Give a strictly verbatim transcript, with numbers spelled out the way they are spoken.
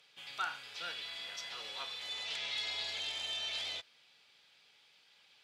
Pak, sorry, nggak saya hello up.